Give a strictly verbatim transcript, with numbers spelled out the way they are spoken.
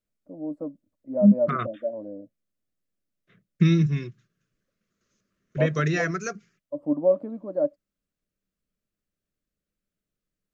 तो वो सब यादें यादें हाँ ताजा हो रहे हैं। हम्म हम्म और नहीं बढ़िया है फुटबॉल मतलब। और फुटबॉल के भी कुछ